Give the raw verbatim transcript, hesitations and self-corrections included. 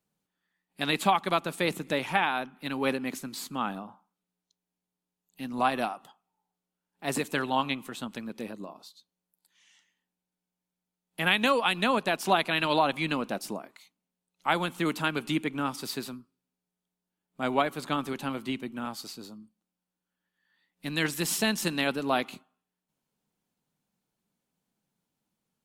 And they talk about the faith that they had in a way that makes them smile and light up, as if they're longing for something that they had lost. And I know, I know what that's like, and I know a lot of you know what that's like. I went through a time of deep agnosticism. My wife has gone through a time of deep agnosticism. And there's this sense in there that, like,